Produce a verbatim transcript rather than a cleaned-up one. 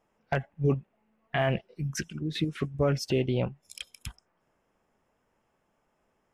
Atwood, an exclusive football stadium.